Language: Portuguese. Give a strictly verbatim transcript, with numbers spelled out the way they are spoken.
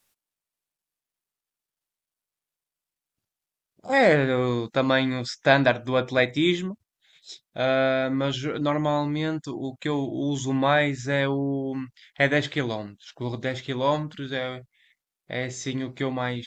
É o tamanho standard do atletismo, ah, mas normalmente o que eu uso mais é o é dez quilómetros. Corro dez quilómetros é, é assim o que eu mais